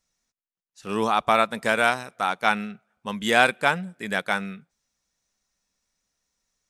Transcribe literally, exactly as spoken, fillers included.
Seluruh aparat negara tak akan membiarkan tindakan